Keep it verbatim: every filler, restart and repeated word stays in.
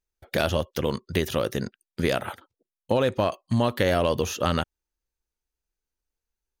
hyökkäysottelun Detroitin vieraana. Olipa makea aloitus aina